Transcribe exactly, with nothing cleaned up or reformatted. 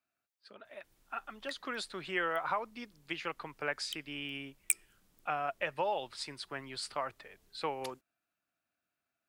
So uh, I'm just curious to hear, how did visual complexity uh, evolve since when you started? So